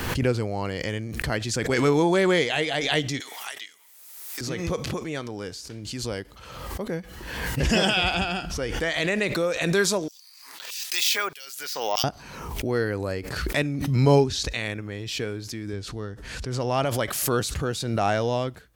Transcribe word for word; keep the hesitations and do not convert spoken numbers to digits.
he doesn't want it. And then Kaiji's like, wait, wait, wait, wait, wait. I, I, I do. I do. He's like, put put me on the list. And he's like, okay. It's like that. And then it goes, and there's a, this show does this a lot where like, and most anime shows do this where there's a lot of like first person dialogue.